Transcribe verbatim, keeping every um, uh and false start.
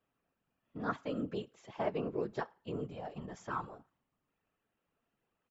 Nothing beats having rojak India in the summer.